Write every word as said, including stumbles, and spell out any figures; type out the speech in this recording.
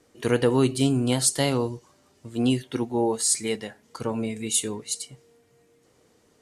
Трудовой день не оставил в них другого следа, кроме веселости.